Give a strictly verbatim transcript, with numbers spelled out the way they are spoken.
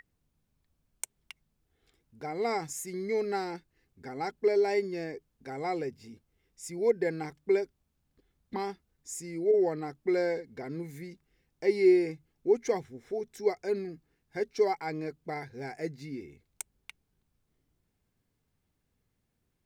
Gala si nyo na galakplẽlae nye galalẽdzi si woɖena kple kpã si wowɔna kple ganuvi eye wotsɔa ʋuƒo tua enu hetsɔa aŋekpa hea edzii.